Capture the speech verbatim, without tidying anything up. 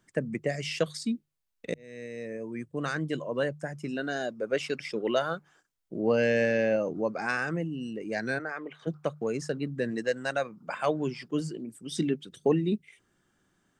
المكتب بتاعي الشخصي، آه، ويكون عندي القضايا بتاعتي اللي انا بباشر شغلها، و... وابقى عامل، يعني انا عامل خطة كويسة جدا لده، ان انا بحوش جزء من الفلوس اللي بتدخل لي